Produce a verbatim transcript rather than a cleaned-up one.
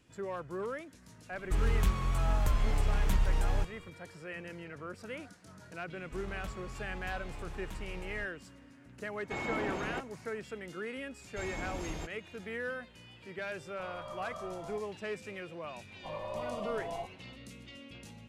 To our brewery. I have a degree in uh, food science and technology from Texas A and M University, and I've been a brewmaster with Sam Adams for fifteen years. Can't wait to show you around. We'll show you some ingredients, show you how we make the beer. If you guys uh, like, we'll do a little tasting as well. Come on to the brewery.